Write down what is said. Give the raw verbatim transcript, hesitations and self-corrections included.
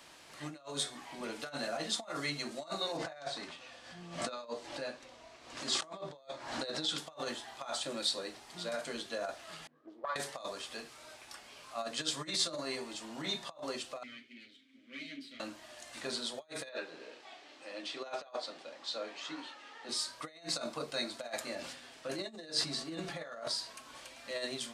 who knows who would have done that. I just want to read you one little passage, though, that is from a book that this was published posthumously. It was after his death. His wife published it. Uh, just recently, it was republished by his grandson because his wife edited it, and she left out some things. So she, his grandson put things back in. But in this, he's in Paris, and he's